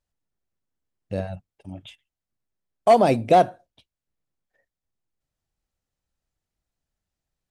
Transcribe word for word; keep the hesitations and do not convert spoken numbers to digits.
Ya, mucho. Oh my God.